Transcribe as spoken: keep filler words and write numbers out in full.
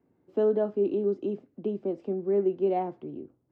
Philadelphia Eagles defense can really get after you.